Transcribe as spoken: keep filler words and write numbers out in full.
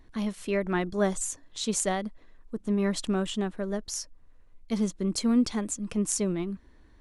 "I have feared my bliss," she said, with the merest motion of her lips. "It has been too intense and consuming."